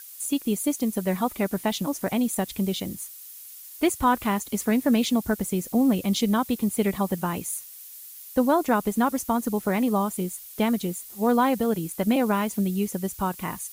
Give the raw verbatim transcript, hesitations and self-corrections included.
seek the assistance of their healthcare professionals for any such conditions. This podcast is for informational purposes only and should not be considered health advice. The Well Drop is not responsible for any losses, damages, or liabilities that may arise from the use of this podcast.